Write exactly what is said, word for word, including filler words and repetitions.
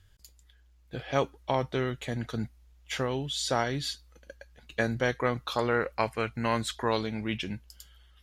The help author can control size and background color of a non-scrolling region.